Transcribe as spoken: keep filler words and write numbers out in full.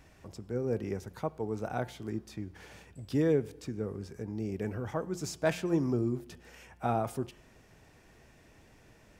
responsibility as a couple was actually to give to those in need. And her heart was especially moved uh, for